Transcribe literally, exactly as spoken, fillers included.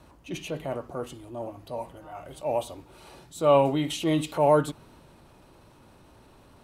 Just check out her person, you'll know what I'm talking about. It's awesome. So we exchanged cards.